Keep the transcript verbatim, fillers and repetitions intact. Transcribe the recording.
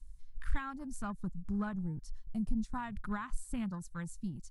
crowned himself with bloodroot, and contrived grass sandals for his feet,